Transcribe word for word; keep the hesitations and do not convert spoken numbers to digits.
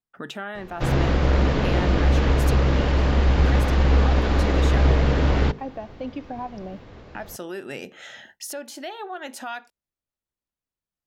return on investment, and measurements to complete. Kristen, welcome to the show. Hi, Beth. Thank you for having me. Absolutely. So today I want to talk